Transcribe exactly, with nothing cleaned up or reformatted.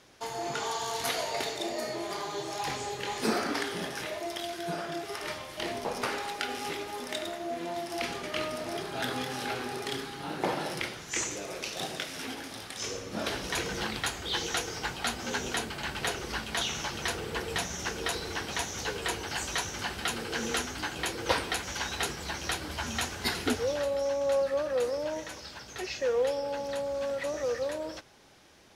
Sure.